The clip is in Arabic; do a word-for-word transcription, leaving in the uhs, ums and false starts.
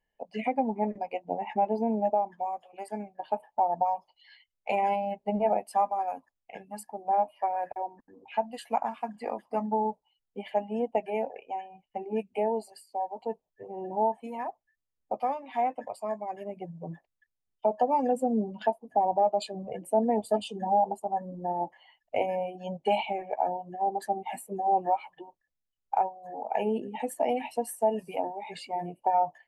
دي حاجة مهمة جدا، احنا لازم ندعم بعض ولازم نخفف على بعض. يعني الدنيا بقت صعبة على الناس كلها، فلو محدش لقى حد يقف جنبه يخليه يتجاوز، يعني يخليه يتجاوز الصعوبات اللي هو فيها، فطبعا الحياة تبقى صعبة علينا جدا. فطبعا لازم نخفف على بعض عشان الإنسان ما يوصلش إن هو مثلا آه، ينتحر، أو إن هو مثلا يحس إن هو لوحده، أو أي يحس أي إحساس سلبي أو وحش يعني.